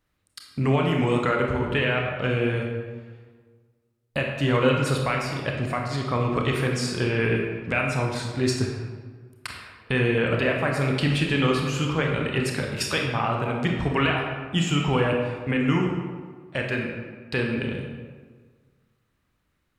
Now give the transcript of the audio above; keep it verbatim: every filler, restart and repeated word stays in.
nordlige måde at gøre det på, det er, øh, at de har jo lavet den så spicy, at den faktisk er kommet på F N's øh, verdenshavnsliste. Øh, og det er faktisk sådan, at kimchi det er noget, som sydkoreanerne elsker ekstremt meget. Den er vildt populær i Sydkorea, men nu er den, den, øh,